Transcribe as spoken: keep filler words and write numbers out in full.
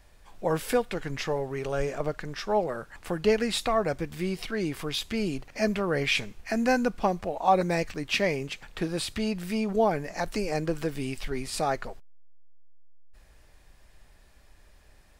or filter control relay of a controller for daily startup at V three for speed and duration, and then the pump will automatically change to the speed V one at the end of the V three cycle.